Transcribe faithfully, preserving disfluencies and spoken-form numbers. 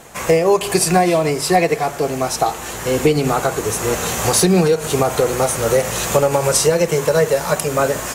えー、大きくしないように仕上げて買っておりました、えー、紅も赤くですね、もう墨もよく決まっておりますので、このまま仕上げていただいて秋まで